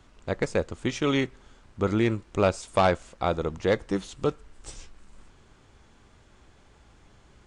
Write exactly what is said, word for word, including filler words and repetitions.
Like I said, officially Berlin plus five other objectives, but